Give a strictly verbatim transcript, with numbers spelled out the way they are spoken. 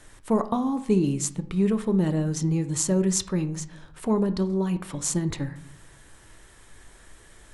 For all these, the beautiful meadows near the Soda Springs form a delightful center.